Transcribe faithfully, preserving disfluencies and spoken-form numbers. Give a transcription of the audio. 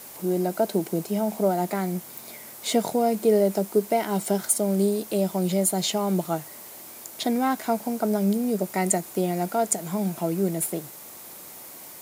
พื้นแล้วก็ถูพื้นที่ห้องครัวละกันJe crois qu'il est occupé à faire son lit et ranger sa chambre ฉันว่าเขาคงกำลังยุ่งอยู่กับการจัดเตียงแล้วก็จัดห้องของเขาอยู่นะสิ